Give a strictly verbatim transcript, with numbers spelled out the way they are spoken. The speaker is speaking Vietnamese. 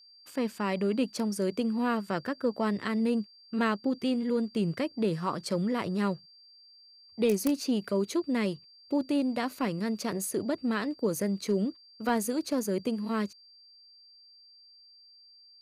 phe phái đối địch trong giới tinh hoa và các cơ quan an ninh, mà Putin luôn tìm cách để họ chống lại nhau. Để duy trì cấu trúc này, Putin đã phải ngăn chặn sự bất mãn của dân chúng và giữ cho giới tinh hoa